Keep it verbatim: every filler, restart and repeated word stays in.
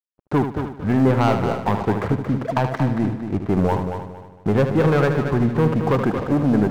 Taupe, vulnérable entre critique, accusé et témoin. Mais j'affirmerai cette position qui, quoique trouble, ne me